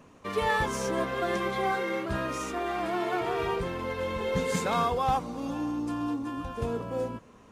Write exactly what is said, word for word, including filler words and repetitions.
Sepanjang masa sawahmu terbentuk.